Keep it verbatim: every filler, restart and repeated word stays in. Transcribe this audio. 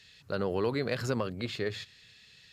לנוירולוגים איך זה מרגיש שיש